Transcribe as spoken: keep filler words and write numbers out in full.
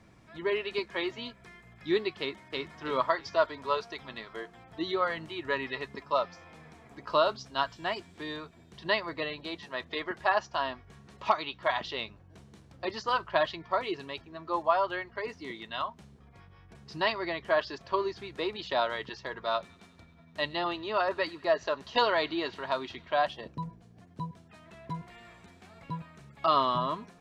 You ready to get crazy? You indicate through a heart-stopping glow stick maneuver that you are indeed ready to hit the clubs. The clubs? Not tonight, boo. Tonight we're gonna engage in my favorite pastime, party crashing. I just love crashing parties and making them go wilder and crazier, you know? Tonight we're gonna crash this totally sweet baby shower I just heard about. And knowing you, I bet you've got some killer ideas for how we should crash it. Um...